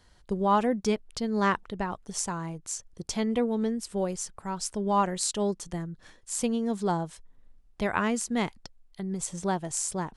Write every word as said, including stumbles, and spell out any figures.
The water dipped and lapped about the sides. The tender woman's voice across the water stole to them, singing of love. Their eyes met, and Missus Levis slept.